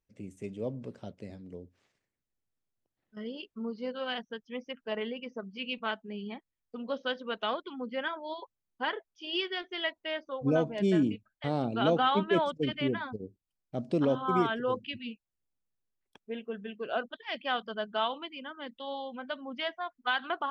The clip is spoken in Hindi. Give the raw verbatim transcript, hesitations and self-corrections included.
थी से जो अब खाते हैं हम लोग। भाई मुझे तो ऐ- सच में सिर्फ करेले की सब्जी की बात नहीं है। तुमको सच बताओ तो मुझे ना वो हर चीज ऐसे लगता है सौ गुना लौकी। बेहतर थी। हाँ, लौकी गांव भी में अच्छी होते थे लगती है अब ना। तो। अब तो लौकी भी हाँ अच्छी लौकी लगती है। भी। बिल्कुल बिल्कुल। और पता है क्या होता था गांव में थी ना मैं तो, मतलब मुझे ऐसा बाद में